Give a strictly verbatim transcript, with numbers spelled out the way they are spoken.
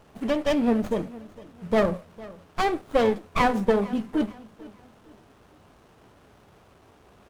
confident in himself, though, and felt as though he could